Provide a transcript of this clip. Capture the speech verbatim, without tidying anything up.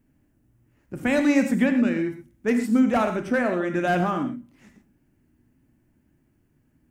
The family, it's a good move. They just moved out of a trailer into that home.